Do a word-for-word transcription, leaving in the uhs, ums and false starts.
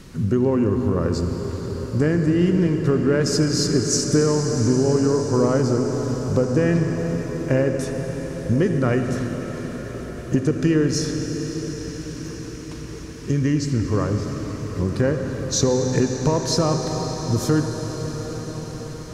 below your horizon. Then the evening progresses, it's still below your horizon, but then at midnight it appears in the eastern horizon, okay? So it pops up, the third